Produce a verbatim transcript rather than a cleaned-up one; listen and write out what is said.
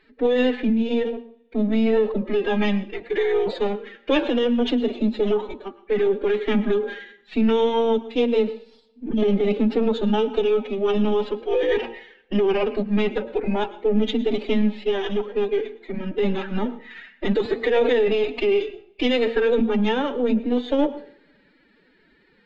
puede definir tu vida completamente, creo. O sea, puedes tener mucha inteligencia lógica, pero, por ejemplo, si no tienes la inteligencia emocional, creo que igual no vas a poder lograr tus metas por más, por mucha inteligencia lógica que, que mantengas, ¿no? Entonces creo que, debería, que tiene que ser acompañada o incluso